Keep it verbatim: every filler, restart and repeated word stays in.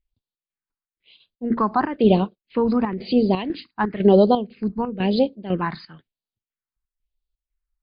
Un cop es retirà, fou durant sis anys entrenador del futbol base del Barça.